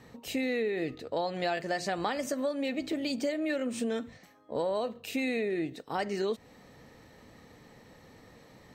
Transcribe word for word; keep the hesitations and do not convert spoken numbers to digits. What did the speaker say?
Küt. Olmuyor arkadaşlar. Maalesef olmuyor. Bir türlü itemiyorum şunu. Hop küt. Hadi dostum.